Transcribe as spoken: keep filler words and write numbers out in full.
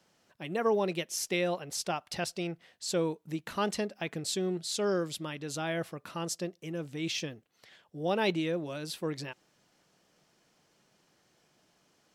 I never want to get stale and stop testing, so the content I consume serves my desire for constant innovation. One idea was, for example,